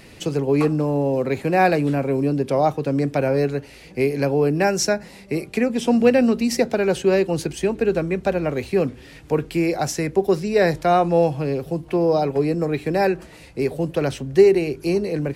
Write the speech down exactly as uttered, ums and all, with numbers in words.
del gobierno regional, hay una reunión de trabajo también para ver eh, la gobernanza. Eh, creo que son buenas noticias para la ciudad de Concepción, pero también para la región, porque hace pocos días estábamos eh, junto al gobierno regional, eh, junto a la Subdere, en el mercado